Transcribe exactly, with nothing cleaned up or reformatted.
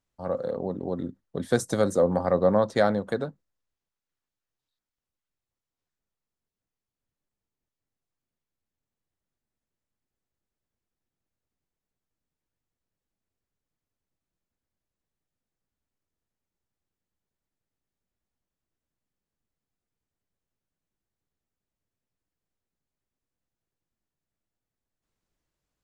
مهر- وال وال والفستيفالز او المهرجانات يعني وكده.